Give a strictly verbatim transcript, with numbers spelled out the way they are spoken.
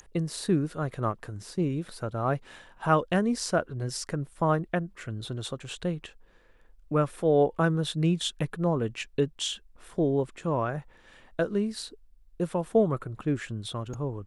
In sooth, I cannot conceive, said I, how any Satanist can find entrance into such a state. Wherefore I must needs acknowledge it full of joy, at least if our former conclusions are to hold.